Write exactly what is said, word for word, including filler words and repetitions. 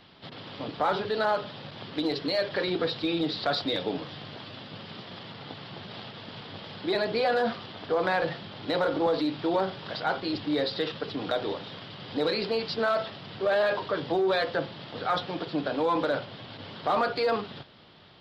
un pazudināt viņas neatkarības cīņas sasniegumus. Viena diena tomēr nevar grozīt to, kas attīstījies sešpadsmit gados. Nevar iznīcināt to ēku, kas būvēta uz astoņpadsmitā novembra pamatiem,